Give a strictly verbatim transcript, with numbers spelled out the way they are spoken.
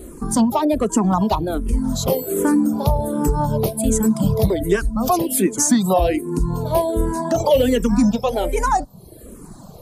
剩翻一個仲諗緊啊！明日婚前試愛，咁過兩日仲結唔結婚啊？